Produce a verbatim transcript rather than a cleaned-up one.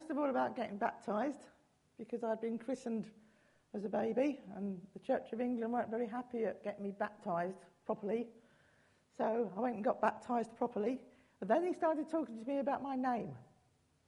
First of all, about getting baptised, because I'd been christened as a baby, and the Church of England weren't very happy at getting me baptised properly. So I went and got baptised properly. But then he started talking to me about my name.